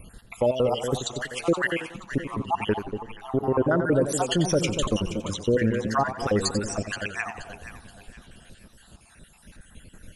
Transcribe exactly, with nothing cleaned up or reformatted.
Remember that such and such a tool is buried in a dry place in such a